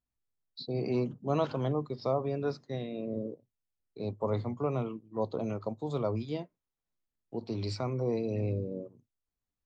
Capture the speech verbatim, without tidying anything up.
Sí, y bueno, también lo que estaba viendo es que, eh, por ejemplo, en el, otro- en el campus de la villa utilizan de